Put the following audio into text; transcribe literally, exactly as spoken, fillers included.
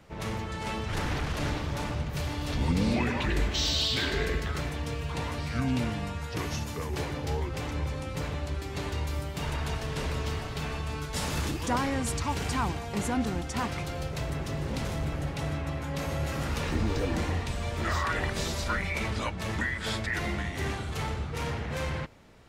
Wicked sick. You just fell on hard time. Dire's top tower is under attack. I free the beast in me.